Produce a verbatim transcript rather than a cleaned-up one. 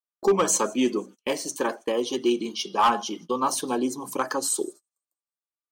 Como é sabido, essa estratégia de identidade do nacionalismo fracassou.